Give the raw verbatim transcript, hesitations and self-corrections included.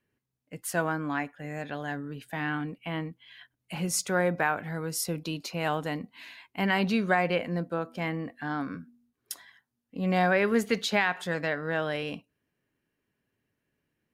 it's so unlikely that it'll ever be found. And his story about her was so detailed, and and I do write it in the book. And um, you know, it was the chapter that really